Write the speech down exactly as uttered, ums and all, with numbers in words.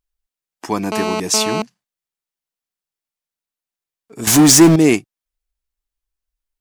Point d'interrogation. Vous aimez